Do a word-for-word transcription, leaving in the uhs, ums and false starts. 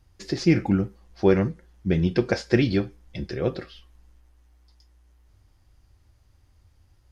este círculo fueron Benito Castrillo, entre otros.